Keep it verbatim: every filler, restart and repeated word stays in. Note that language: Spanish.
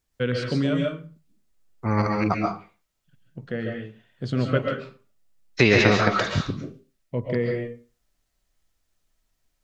¿Pero es comida? Mm, no. Ok. ¿Es un objeto? Sí, es un objeto. Ok.